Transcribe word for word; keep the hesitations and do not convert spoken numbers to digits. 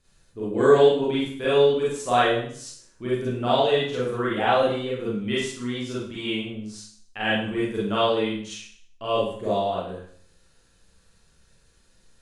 The world will be filled with science, with the knowledge of the reality of the mysteries of beings, and with the knowledge of God.